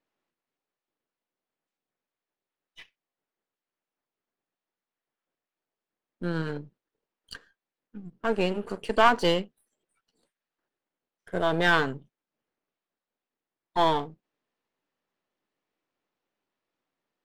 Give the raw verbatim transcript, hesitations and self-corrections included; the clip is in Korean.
음, 하긴 그렇기도 하지. 그러면, 어,